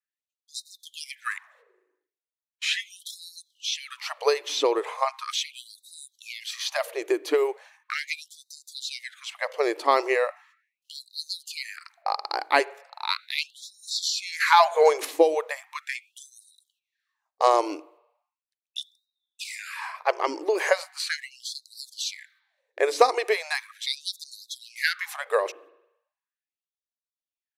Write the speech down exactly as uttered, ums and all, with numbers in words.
She showed Triple H, so did Hunter, so did E M C Stephanie did too. Because we got plenty of time here. I, I, I see how going forward they what they do. Um, yeah, I'm, I'm a little hesitant to say this year, and it's not me being negative. I'm happy for the girls.